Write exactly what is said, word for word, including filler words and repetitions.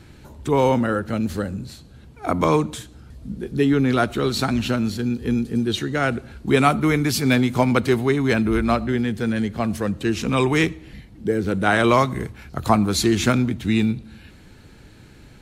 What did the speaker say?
to our American friends about the unilateral sanctions in, in, in this regard. We are not doing this in any combative way. We are not doing it in any confrontational way. There's a dialogue, a conversation between